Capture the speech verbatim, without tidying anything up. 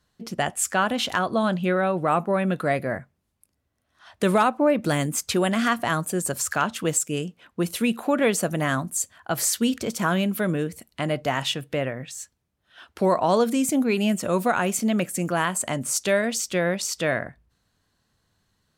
to that Scottish outlaw and hero Rob Roy McGregor. The Rob Roy blends two and a half ounces of Scotch whiskey with three quarters of an ounce of sweet Italian vermouth and a dash of bitters. Pour all of these ingredients over ice in a mixing glass and stir, stir, stir.